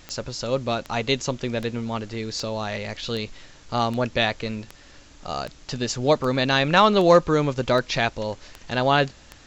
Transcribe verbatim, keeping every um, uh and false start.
this episode, but I did something that I didn't want to do, so I actually um, went back and uh, to this warp room, and I am now in the warp room of the Dark Chapel, and I wanted